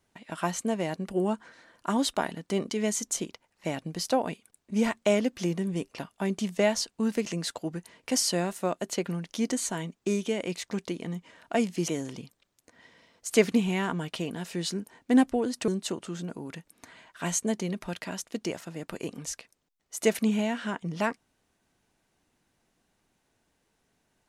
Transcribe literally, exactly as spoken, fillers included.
og resten af verden bruger, afspejler den diversitet, verden består i. Vi har alle blinde vinkler, og en divers udviklingsgruppe kan sørge for, at teknologidesign ikke er ekskluderende og i skadelig. Stephanie Herr er amerikaner af fødsel, men har boet i siden to tusind og otte. Resten af denne podcast vil derfor være på engelsk. Stephanie Herr har en lang